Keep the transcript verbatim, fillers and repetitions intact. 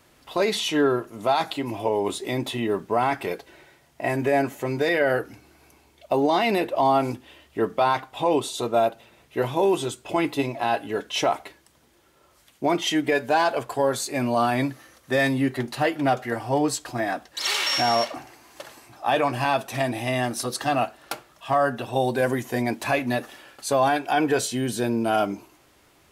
place your vacuum hose into your bracket, and then from there align it on your back post so that your hose is pointing at your chuck. Once you get that, of course, in line, then you can tighten up your hose clamp. Now, I don't have ten hands, so it's kind of hard to hold everything and tighten it. So I'm, I'm just using um,